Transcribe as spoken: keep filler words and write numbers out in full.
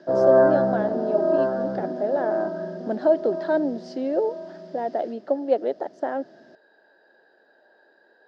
xưa, nhưng mà nhiều khi cũng cảm thấy là mình hơi tủi thân một xíu, là tại vì công việc đấy tại sao